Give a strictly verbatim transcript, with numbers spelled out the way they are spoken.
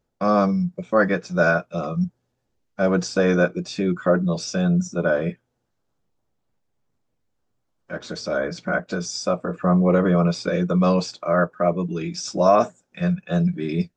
Um, before I get to that, um, I would say that the two cardinal sins that I exercise, practice, suffer from, whatever you want to say, the most are probably sloth and envy.